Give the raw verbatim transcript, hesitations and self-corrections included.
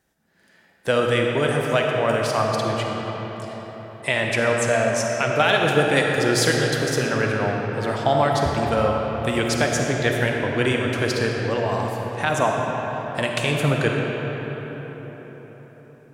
though they would have liked more of their songs to achieve. And Gerald says, I'm glad it was Whip It because it was certainly twisted and original. Those are hallmarks of Devo, that you expect something different or witty or twisted, a little off. It has all, and it came from a good